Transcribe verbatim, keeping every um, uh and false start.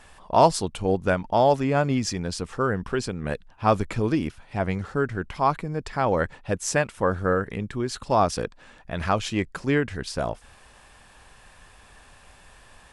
also told them all the uneasiness of her imprisonment, how the Caliph, having heard her talk in the tower, had sent for her into his closet, and how she had cleared herself.